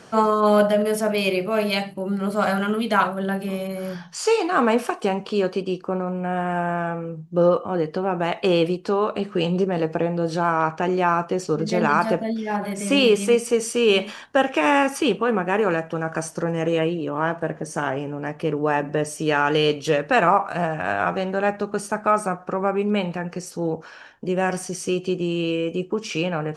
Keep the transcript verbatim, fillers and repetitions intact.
No, dal mio sapere, poi ecco, non lo so, è una novità quella che... Sì, no, ma infatti anch'io ti dico, non, ehm, boh, ho detto vabbè, evito e quindi me le prendo già tagliate, Le prendi già surgelate. tagliate, Sì, sì, te... sì, sì, perché sì, poi magari ho letto una castroneria io, eh, perché sai, non è che il web sia legge, però eh, avendo letto questa cosa probabilmente anche su diversi siti di, di cucina, ho detto